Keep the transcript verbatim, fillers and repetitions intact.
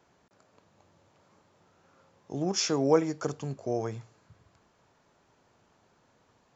лучшее у ольги картунковой